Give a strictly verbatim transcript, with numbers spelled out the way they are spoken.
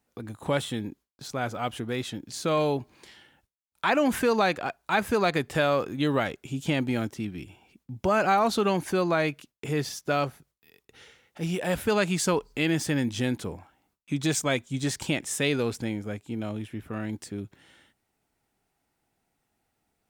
like a question slash observation. So I don't feel like I, I feel like I tell you're right. He can't be on T V, but I also don't feel like his stuff. He, I feel like he's so innocent and gentle. You just like you just can't say those things. Like, you know, he's referring to